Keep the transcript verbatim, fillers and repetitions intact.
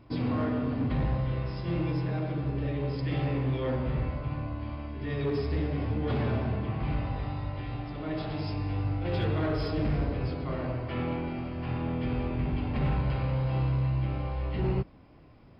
Seeing this happen the day we stand, Lord, the day that we stand before God. So might you just let your heart sing out this part.